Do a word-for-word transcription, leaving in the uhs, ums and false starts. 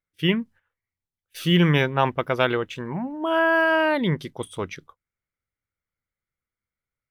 фильм. В фильме нам показали очень маленький кусочек